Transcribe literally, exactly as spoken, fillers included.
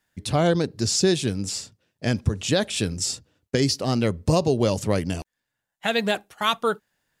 retirement decisions and projections based on their bubble wealth right now. Having that proper